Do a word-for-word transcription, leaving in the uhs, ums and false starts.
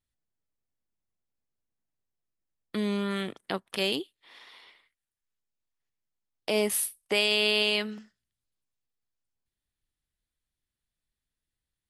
Mm, ok. Este,